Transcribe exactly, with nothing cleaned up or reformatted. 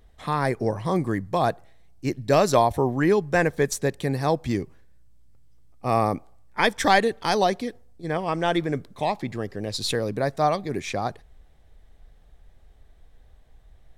high or hungry, but it does offer real benefits that can help you. Um, I've tried it. I like it. You know, I'm not even a coffee drinker necessarily, but I thought I'll give it a shot.